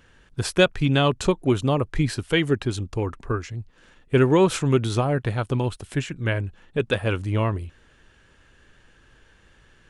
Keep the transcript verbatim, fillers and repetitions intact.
The step he now took was not a piece of favoritism toward Pershing. It arose from a desire to have the most efficient men at the head of the army.